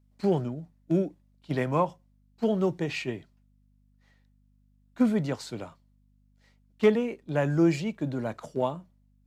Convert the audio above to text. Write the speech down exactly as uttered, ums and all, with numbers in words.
pour nous ou qu'il est mort pour nos péchés. Que veut dire cela? Quelle est la logique de la croix